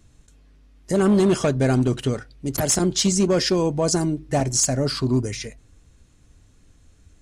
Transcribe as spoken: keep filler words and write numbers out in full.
دلم نمیخواد برم دکتر. میترسم چیزی باشه و بازم دردسرا شروع بشه.